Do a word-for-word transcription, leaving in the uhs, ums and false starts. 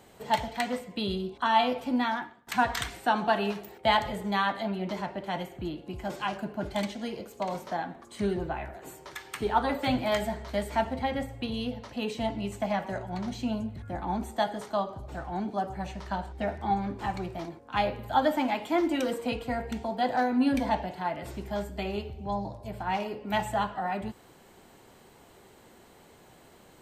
Hepatitis B, I cannot touch somebody that is not immune to hepatitis B because I could potentially expose them to the virus. The other thing is this hepatitis B patient needs to have their own machine, their own stethoscope, their own blood pressure cuff, their own everything. I, the other thing I can do is take care of people that are immune to hepatitis because they will, if I mess up or I do